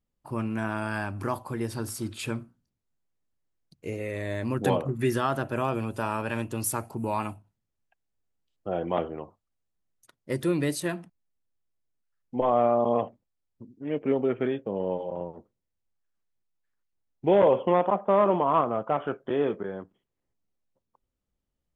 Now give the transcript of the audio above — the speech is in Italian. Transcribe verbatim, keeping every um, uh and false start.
con eh, broccoli e salsicce. E molto Buona, improvvisata, però è venuta veramente un sacco buona. eh, immagino. E tu invece? Ma il mio primo preferito, boh, sono la pasta alla romana, cacio e pepe.